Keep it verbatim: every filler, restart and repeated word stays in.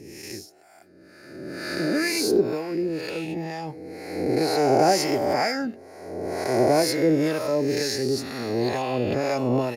Now, guys get fired. Guys are going to get it all because they just they don't want to pay on the money.